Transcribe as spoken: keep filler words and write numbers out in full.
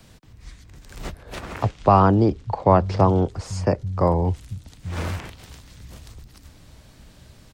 A pa nih khua tlang a seh ko.